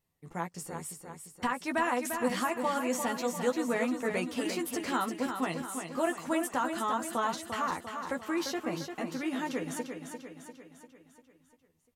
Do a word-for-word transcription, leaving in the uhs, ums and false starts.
Practices. Pack your bags with high-quality essentials you'll be wearing for vacations to come with Quince. Go to quince.com slash pack for free shipping and three hundred